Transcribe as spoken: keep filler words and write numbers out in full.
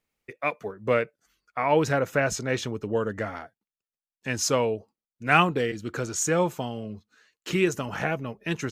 upward. But I always had a fascination with the word of God. And so nowadays, because of cell phones, kids don't have no interest